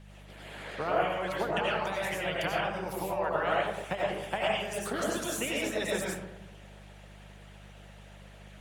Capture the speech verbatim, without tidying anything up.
Right? We're down Thanksgiving time to move forward, right? Hey, hey, this Christmas season is